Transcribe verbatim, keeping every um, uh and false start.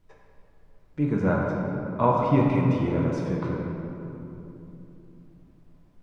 Wie gesagt, auch hier kennt jeder das Viertel.